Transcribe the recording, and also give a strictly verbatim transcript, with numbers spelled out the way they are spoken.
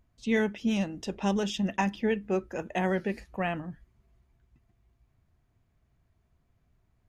European to publish an accurate book of Arabic grammar.